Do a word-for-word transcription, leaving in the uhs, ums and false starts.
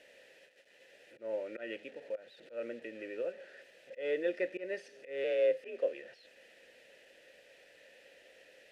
no, no hay equipo, juegas totalmente individual, en el que tienes eh, cinco vidas.